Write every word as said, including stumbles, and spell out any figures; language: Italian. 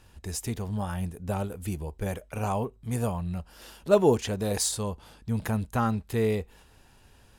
The State of Mind dal vivo per Raul Midon. La voce adesso di un cantante